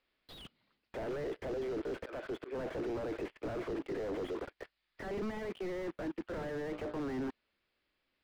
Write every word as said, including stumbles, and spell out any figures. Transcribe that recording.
Καλέ, καλές γιορτές, καλά Χριστούγεννα, καλημέρα και στην Άλφα, κυρία Βοζολάκη. Καλημέρα κύριε Αντιπρόεδρε και από μένα.